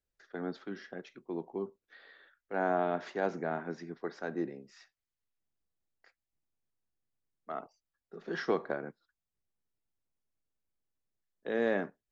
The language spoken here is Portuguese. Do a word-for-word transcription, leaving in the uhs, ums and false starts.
Pelo menos foi o chat que colocou para afiar as garras e reforçar a aderência. Mas, então fechou, cara. É,